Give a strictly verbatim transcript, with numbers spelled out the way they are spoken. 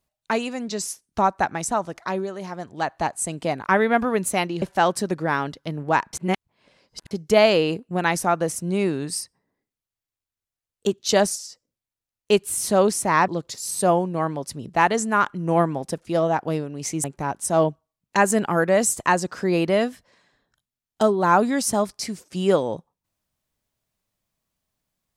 I even just thought that myself, like I really haven't let that sink in. I remember when Sandy fell to the ground and wept. Today, when I saw this news, it just, it's so sad. It looked so normal to me. That is not normal to feel that way when we see like that. So as an artist, as a creative, allow yourself to feel